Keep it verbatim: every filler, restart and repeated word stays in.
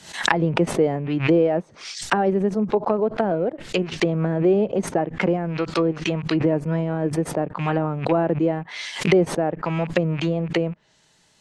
alguien que esté dando ideas. A veces es un poco agotador el tema de estar creando todo el tiempo ideas nuevas, de estar como a la vanguardia, de estar como pendiente